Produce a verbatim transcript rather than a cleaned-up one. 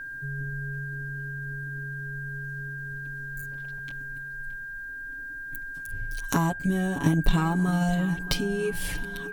Atme ein paar Mal tief